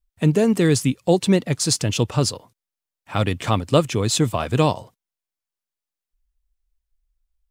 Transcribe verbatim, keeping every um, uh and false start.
And then there is the ultimate existential puzzle. How did Comet Lovejoy survive it all?